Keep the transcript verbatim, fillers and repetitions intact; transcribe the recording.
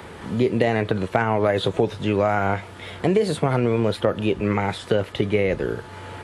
getting down into the final days of fourth of July. And this is when I'm going to start getting my stuff together.